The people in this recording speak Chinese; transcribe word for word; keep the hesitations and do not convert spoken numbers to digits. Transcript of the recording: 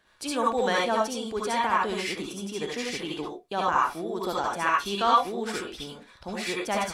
金融部门要进一步加大对实体经济的支持力度，要把服务做到家，提高服务水平，同时加强